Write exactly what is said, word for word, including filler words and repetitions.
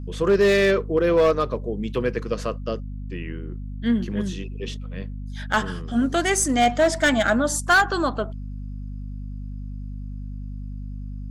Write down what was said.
それで俺はなんかこう認めてくださったっていう気持ちでしたね。うんうん、あ、うん、本当ですね。確かにあのスタートの時